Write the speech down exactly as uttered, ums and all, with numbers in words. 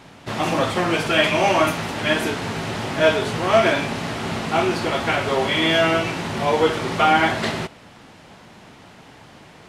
I'm going to turn this thing on, and as, it, as it's running, I'm just going to kind of go in all the way to the back.